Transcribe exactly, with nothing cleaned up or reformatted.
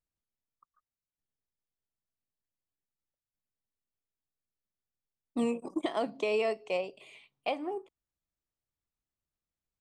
Mm, ok, ok. Es muy